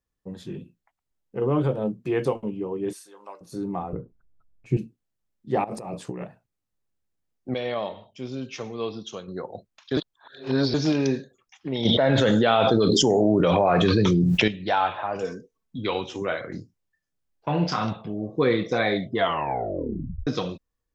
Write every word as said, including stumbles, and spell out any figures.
东西，有没有可能别种油也使用到芝麻的去压榨出来？没有，就是全部都是纯油，就是就是你单纯压这个作物的话，就是你就压它的油出来而已，通常不会再要这种